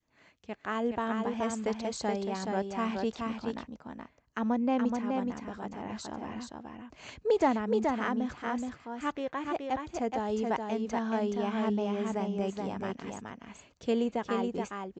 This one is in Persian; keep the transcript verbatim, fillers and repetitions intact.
که قلبم و حس چشاییم را تحریک می کند. اما نمیتوانم به خاطرش آورم. میدانم میدانم خاص حقیقت ابتدایی و انتهایی همه زندگی من است. کلید قلبی است